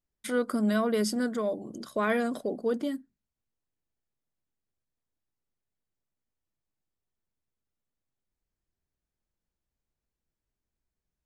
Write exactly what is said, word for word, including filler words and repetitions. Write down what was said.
是可能要联系那种华人火锅店。